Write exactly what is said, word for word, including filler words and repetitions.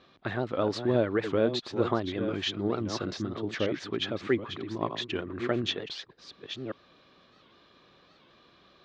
I have elsewhere referred to the highly emotional and sentimental traits which have frequently marked German friendships.